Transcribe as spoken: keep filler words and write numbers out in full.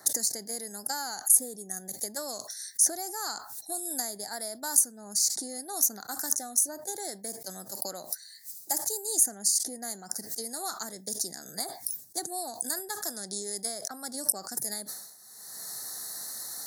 として出るのが生理なんだけど、それが本来であればその子宮のその赤ちゃんを育てるベッドのところだけにその子宮内膜っていうのはあるべきなのね。でも何らかの理由であんまりよく分かってない